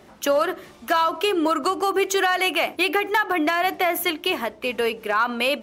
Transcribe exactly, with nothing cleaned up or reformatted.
चोर गांव के मुर्गों को भी चुरा ले गए। ये घटना भंडारा तहसील के हत्तीडोई ग्राम में